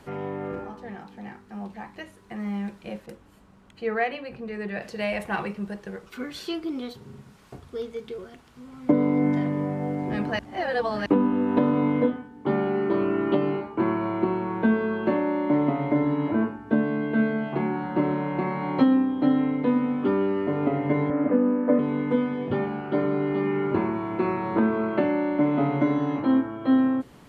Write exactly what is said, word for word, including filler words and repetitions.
I'll turn it off for now and we'll practice, and then if it's, if you're ready we can do the duet today. If not, we can put the... First you can just play the duet. I'm gonna play it.